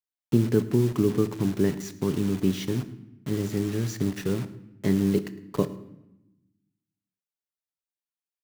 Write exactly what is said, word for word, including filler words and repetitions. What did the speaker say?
Interpol Global Complex for Innovation, Alexandra Central, and Lake Court.